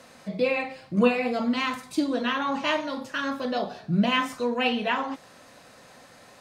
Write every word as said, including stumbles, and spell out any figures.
They're wearing a mask too, and I don't have no time for no masquerade. I don't